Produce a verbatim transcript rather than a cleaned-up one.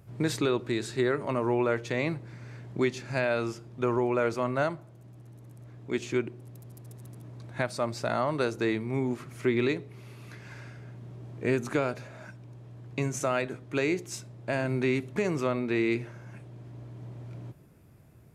this little piece here on a roller chain, which has the rollers on them, which should have some sound as they move freely. It's got inside plates, and the pins on the